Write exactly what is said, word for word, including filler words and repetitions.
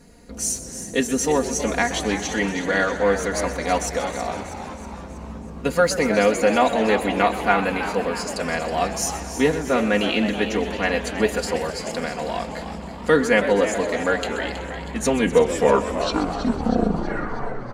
Is the solar system actually extremely rare, or is there something else going on? The first thing to know is that not only have we not found any solar system analogs, we haven't found many individual planets with a solar system analog. For example, let's look at Mercury. It's only about five percent